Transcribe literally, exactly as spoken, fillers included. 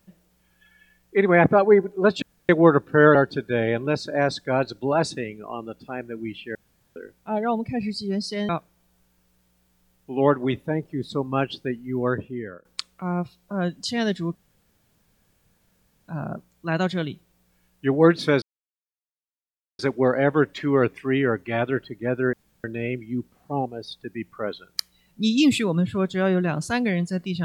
Anyway, I thought we would, let's just say a word of prayer today, and let's ask God's blessing on the time that we share together. 啊，让我们开始祈祷。 Lord, we thank you so much that you are here. 啊，呃，亲爱的主，呃，来到这里。Your word says that wherever two or three are gathered together in your name, you promise to be present. 你应许我们说，只要有两三个人在地上